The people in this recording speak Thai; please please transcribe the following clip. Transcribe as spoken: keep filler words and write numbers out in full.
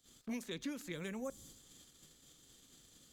มึงเสียชื่อเสียงเลยนะเว้ย